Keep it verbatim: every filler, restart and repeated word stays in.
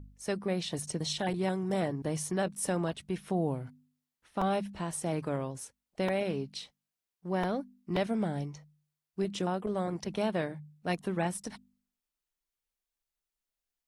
So gracious to the shy young men they snubbed so much before. Five passé girls, their age. Well, never mind. We'd jog along together, like the rest of